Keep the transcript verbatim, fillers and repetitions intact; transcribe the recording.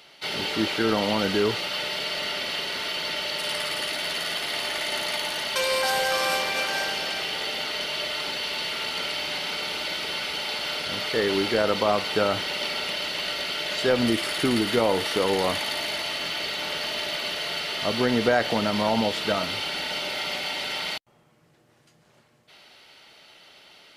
which we sure don't want to do. Okay, we've got about uh, seventy-two to go, so uh, I'll bring you back when I'm almost done.